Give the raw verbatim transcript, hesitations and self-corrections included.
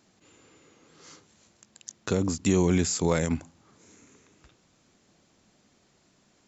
как сделали слайм